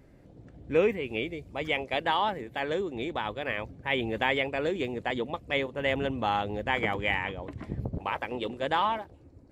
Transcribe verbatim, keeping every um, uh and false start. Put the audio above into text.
Lưới thì nghĩ đi, bả văng cỡ đó thì người ta lưới nghĩ bào cỡ nào. Thay vì người ta văng ta lưới vậy, người ta dùng mắt đeo ta đem lên bờ, người ta gào gà rồi. Bả tận dụng cỡ đó đó.